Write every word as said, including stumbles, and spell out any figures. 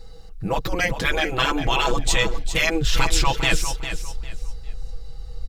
নতুন এই ট্রেনের নাম বলা হচ্ছে এন সাতশো এস।